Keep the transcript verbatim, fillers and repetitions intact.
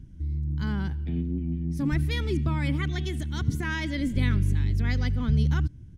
Uh, so my family's bar, it had like its upsides and its downsides, right? Like on the up